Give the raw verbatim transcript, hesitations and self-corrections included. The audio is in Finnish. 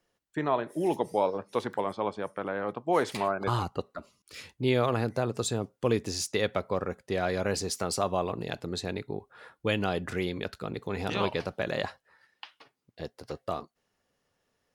finaalin ulkopuolelle tosi paljon sellaisia pelejä, joita voisi mainita. Ah, totta. Niin onhan täällä tosiaan poliittisesti epäkorrektia ja Resistance Avalonia ja tämmöisiä niin kuin When I Dream, jotka on niin kuin ihan Joo. oikeita pelejä. Että tota,